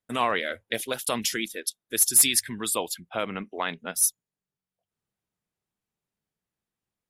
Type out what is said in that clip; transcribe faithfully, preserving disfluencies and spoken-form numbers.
scenario, if left untreated, this disease can result in permanent blindness.